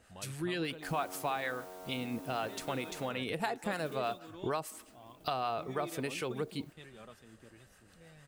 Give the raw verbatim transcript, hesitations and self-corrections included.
really caught fire in uh, twenty twenty. It had kind of a rough, uh, rough initial rookie.